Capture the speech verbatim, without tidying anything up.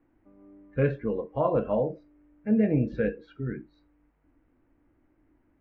First drill the pilot holes and then insert the screws.